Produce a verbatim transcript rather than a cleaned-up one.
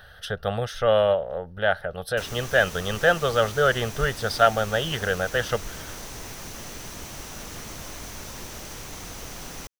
Чи тому що, бляха, ну це ж Nintendo. Nintendo завжди орієнтується саме на ігри, на те, щоб